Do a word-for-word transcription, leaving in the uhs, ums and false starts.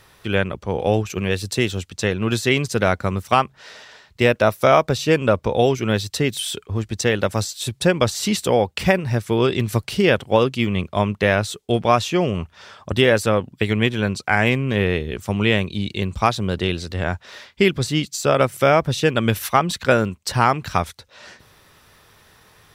og på Aarhus Universitetshospital. Nu det seneste, der er kommet frem, det er, at der er fyrre patienter på Aarhus Universitetshospital, der fra september sidste år kan have fået en forkert rådgivning om deres operation. Og det er altså Region Midtjyllands egen øh, formulering i en pressemeddelelse, det her. Helt præcist, så er der fyrre patienter med fremskreden tarmkræft,